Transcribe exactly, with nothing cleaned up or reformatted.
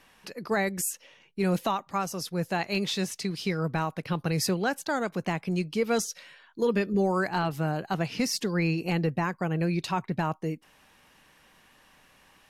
Greg's, you know, thought process with uh, anxious to hear about the company. So let's start up with that. Can you give us a little bit more of a, of a history and a background? I know you talked about the